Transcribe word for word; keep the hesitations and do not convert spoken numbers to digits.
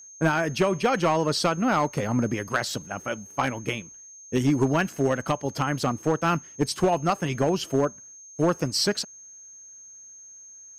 Now, Joe Judge, all of a sudden, well, okay, I'm going to be aggressive now for the final game. He went for it a couple times on fourth down. It's twelve nothing. He goes for it, fourth and six.